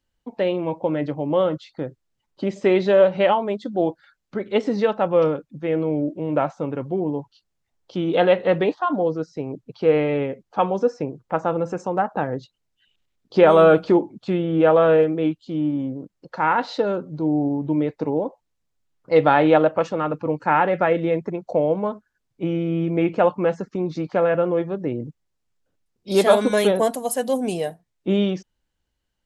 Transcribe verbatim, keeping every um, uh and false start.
não tem uma comédia romântica que seja realmente boa. Por- Esses dias eu tava vendo um da Sandra Bullock, que ela é, é bem famosa, assim, que é famosa assim, passava na sessão da tarde. Que ela, Hum. que, o- que ela é meio que caixa do, do metrô, e vai, ela é apaixonada por um cara, e vai, ele entra em coma, e meio que ela começa a fingir que ela era noiva dele. E aí vai, eu fico Chama Enquanto Você Dormia. pensando,